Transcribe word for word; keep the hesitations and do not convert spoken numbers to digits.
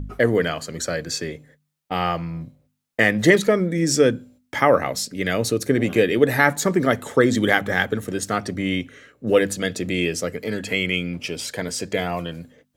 everyone else I'm excited to see. Um, and James Gunn, he's a powerhouse, you know, so it's going to be good. It would have something like crazy would have to happen for this not to be what it's meant to be, is like an entertaining, just kind of sit down and